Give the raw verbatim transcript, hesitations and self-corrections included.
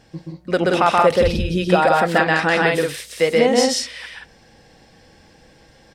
little pop that he, he got from that kind of fitness.